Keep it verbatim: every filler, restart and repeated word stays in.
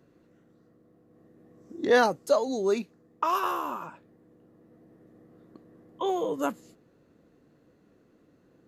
Yeah, totally. Ah! Oh, the